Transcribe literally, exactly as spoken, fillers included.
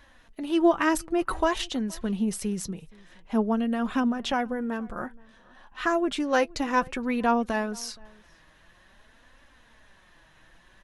And he will ask me questions when he sees me. He'll want to know how much I remember. How would you like to have to read all those?